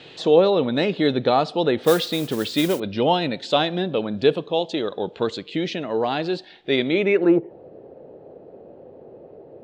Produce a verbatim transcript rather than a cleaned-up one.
soil, and when they hear the gospel, they first seem to receive it with joy and excitement, but when difficulty or, or persecution arises, they immediately